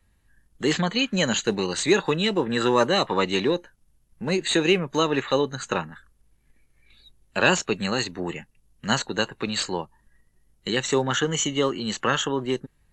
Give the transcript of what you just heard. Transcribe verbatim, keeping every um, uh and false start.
Да и смотреть не на что было. Сверху небо, внизу вода, а по воде лед. Мы все время плавали в холодных странах. Раз поднялась буря. Нас куда-то понесло. Я все у машины сидел и не спрашивал, где это.